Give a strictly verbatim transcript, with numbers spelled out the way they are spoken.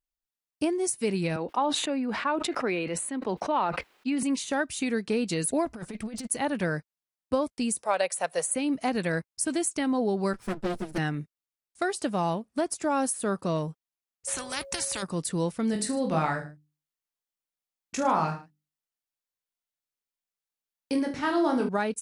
In this video, I'll show you how to create a simple clock using Sharpshooter Gauges or Perfect Widgets Editor. Both these products have the same editor, so this demo will work for both of them. First of all, let's draw a circle. Select the Circle tool from the toolbar. Draw. In the panel on the right